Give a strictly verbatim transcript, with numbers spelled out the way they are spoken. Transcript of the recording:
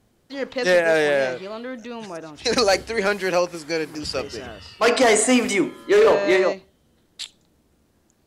Your pissed yeah, yeah, yeah. Heal under Doom, why don't you? Like three hundred health is gonna do something. Mikey, I saved you. Yo, yo, yo, yo.